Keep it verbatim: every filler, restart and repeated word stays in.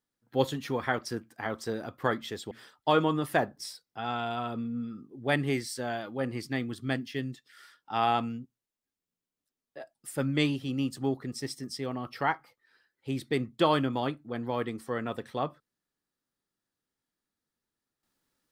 wasn't sure how to how to approach this one. I'm on the fence. Um, when his uh, when his name was mentioned, um, for me, he needs more consistency on our track. He's been dynamite when riding for another club.